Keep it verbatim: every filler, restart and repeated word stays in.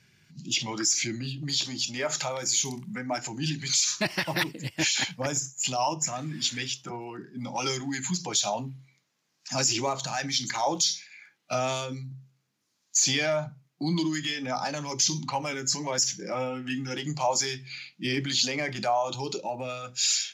ich mache das für mich, mich, mich nervt teilweise schon, wenn meine Familie mitschaut, weil es zu laut sind. Ich möchte da in aller Ruhe Fußball schauen. Also ich war auf der heimischen Couch, ähm, sehr unruhige, eine eineinhalb Stunden kann man nicht sagen, weil es äh, wegen der Regenpause erheblich länger gedauert hat, aber